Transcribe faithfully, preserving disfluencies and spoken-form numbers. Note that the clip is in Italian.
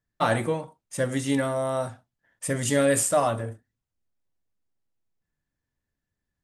Carico, si avvicina, si avvicina l'estate.